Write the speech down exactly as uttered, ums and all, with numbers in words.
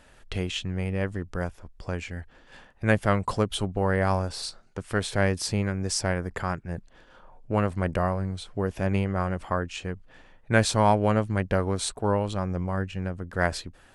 Meditation made every breath a pleasure, and I found Calypso Borealis, the first I had seen on this side of the continent, one of my darlings, worth any amount of hardship, and I saw one of my Douglas squirrels on the margin of a grassy